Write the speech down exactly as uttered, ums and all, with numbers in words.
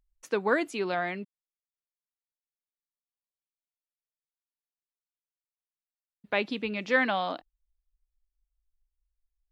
the words you learn, by keeping a journal.